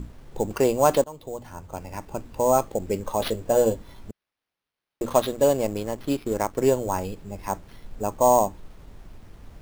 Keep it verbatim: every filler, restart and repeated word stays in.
ผมเกรงว่าจะต้องโทรถามก่อนนะครับเพราะเพราะว่าผมเป็น call center คือ call center เนี่ยมีหน้าที่คือรับเรื่องไว้นะครับแล้วก็